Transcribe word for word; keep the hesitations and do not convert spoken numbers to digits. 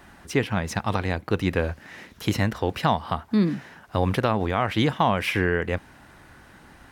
介绍一下澳大利亚各地的提前投票哈。嗯，呃，我们知道五月二十一号是联